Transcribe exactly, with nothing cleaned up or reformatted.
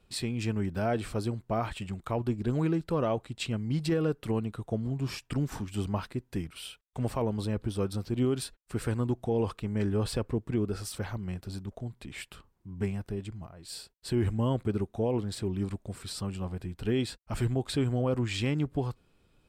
e ingenuidade faziam parte de um caldeirão eleitoral que tinha mídia eletrônica como um dos trunfos dos marqueteiros. Como falamos em episódios anteriores, foi Fernando Collor quem melhor se apropriou dessas ferramentas e do contexto. Bem até demais. Seu irmão, Pedro Collor, em seu livro Confissão de noventa e três, afirmou que seu irmão era o gênio por